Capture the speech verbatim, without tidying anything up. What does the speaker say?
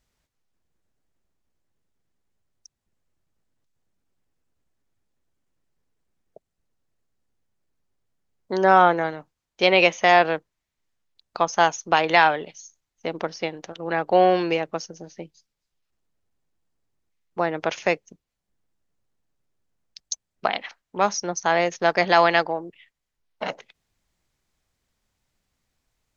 No, no, no. Tiene que ser cosas bailables, cien por ciento. Alguna cumbia, cosas así. Bueno, perfecto. Bueno, vos no sabés lo que es la buena cumbia.